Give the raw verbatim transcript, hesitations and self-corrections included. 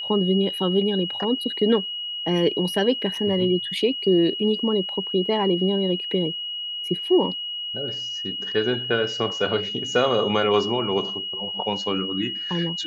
prendre, venir, enfin, venir les prendre, sauf que non. Euh, on savait que personne n'allait Mhm. les toucher, que uniquement les propriétaires allaient venir les récupérer. C'est fou, hein? Ah ouais, c'est très intéressant ça, oui. Ça, malheureusement, on ne le retrouve pas en France aujourd'hui. Ah non.